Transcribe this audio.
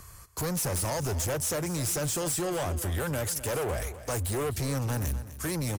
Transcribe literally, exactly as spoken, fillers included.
Quince has all the jet-setting essentials you'll want for your next getaway, like European linen, premium